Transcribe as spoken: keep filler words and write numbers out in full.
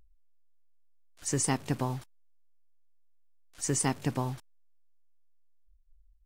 Susceptible. Susceptible.